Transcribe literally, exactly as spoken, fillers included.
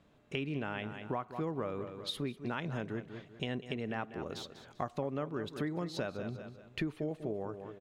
eighty-nine Rockville Road, Suite nine hundred in Indianapolis. Our phone number is three one seven, two four four,